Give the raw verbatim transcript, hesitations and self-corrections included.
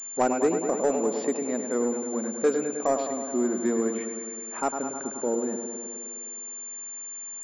One day Pahom was sitting at home when a peasant passing through the village happened to fall in.